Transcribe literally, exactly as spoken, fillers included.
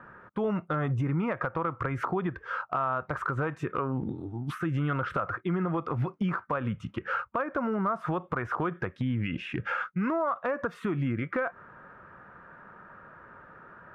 том э, дерьме, которое происходит, э, так сказать, э, в Соединенных Штатах, именно вот в их политике. Поэтому у нас вот происходят такие вещи. Но это все лирика.